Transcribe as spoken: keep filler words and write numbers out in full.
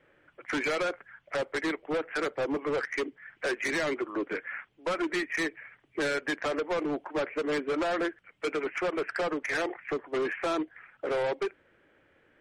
تجارت بدیر قوت سره پامل وقتیم جریان درلوده. بعد دیچه د طالبان حکومت لمنځه لاړ په دغه څوارلس کالو کې هم ترکمنستان روابط